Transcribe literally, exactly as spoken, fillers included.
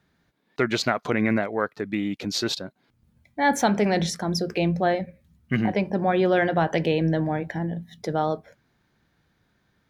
they're just not putting in that work to be consistent. That's something that just comes with gameplay. Mm-hmm. I think the more you learn about the game, the more you kind of develop.